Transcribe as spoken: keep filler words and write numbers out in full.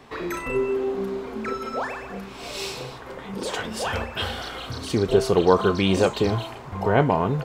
Let's try this out. See what this little worker bee is up to. Grab on.